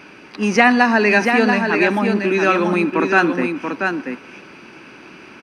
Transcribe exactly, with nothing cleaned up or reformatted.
Y ya en las alegaciones, ya en las alegaciones habíamos incluido algo muy importante. Muy importante.